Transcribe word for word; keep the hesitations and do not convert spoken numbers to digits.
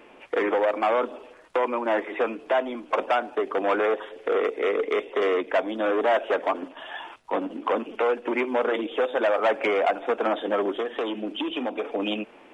el gobernador tome una decisión tan importante como lo es eh, eh, este Camino de Gracia con, con, con todo el turismo religioso, la verdad que a nosotros nos enorgullece y muchísimo que Junín